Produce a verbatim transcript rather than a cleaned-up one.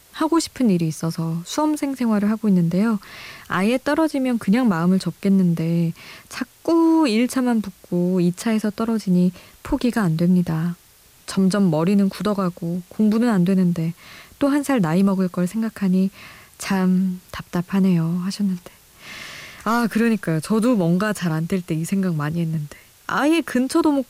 하고 싶은 일이 있어서 수험생 생활을 하고 있는데요. 아예 떨어지면 그냥 마음을 접겠는데 자꾸 일 차만 붙고 이 차에서 떨어지니 포기가 안 됩니다. 점점 머리는 굳어가고 공부는 안 되는데 또 한 살 나이 먹을 걸 생각하니 참 답답하네요 하셨는데, 아 그러니까요. 저도 뭔가 잘 안 될 때 이 생각 많이 했는데 아예 근처도 못